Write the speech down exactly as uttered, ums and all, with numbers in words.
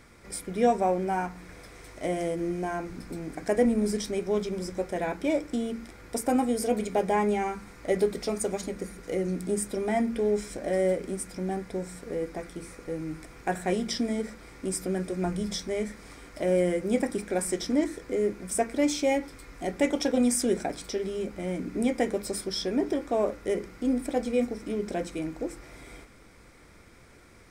studiował na, na Akademii Muzycznej w Łodzi muzykoterapię i postanowił zrobić badania dotyczące właśnie tych instrumentów, instrumentów takich archaicznych, instrumentów magicznych, nie takich klasycznych, w zakresie tego, czego nie słychać, czyli nie tego, co słyszymy, tylko infradźwięków i ultradźwięków.